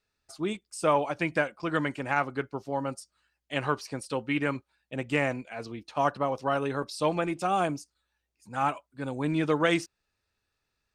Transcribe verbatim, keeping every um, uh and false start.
week. So I think that Kligerman can have a good performance and Herbst can still beat him. And again, as we've talked about with Riley Herbst so many times, he's not going to win you the race